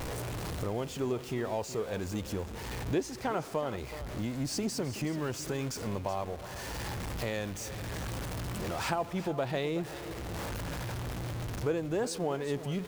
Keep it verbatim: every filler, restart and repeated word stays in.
But I want you to look here also at Ezekiel. This is kind of funny. You, you see some humorous things in the Bible, and you know how people behave. But in this one, if you